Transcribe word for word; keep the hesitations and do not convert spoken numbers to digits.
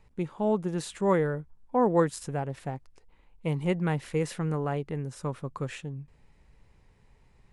behold the destroyer, or words to that effect, and hid my face from the light in the sofa cushion.